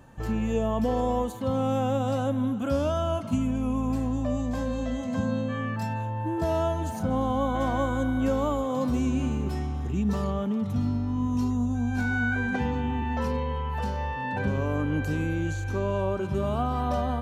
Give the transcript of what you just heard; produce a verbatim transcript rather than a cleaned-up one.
Ti amo sempre più nel sogno mi rimani tu. Non ti scordare